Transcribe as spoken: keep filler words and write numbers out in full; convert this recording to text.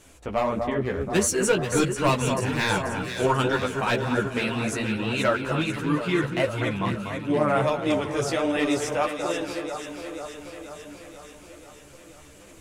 to volunteer here. This is a good problem to have. four hundred to five hundred families in need are coming through here every month. You want to help me with this young lady's stuff, please?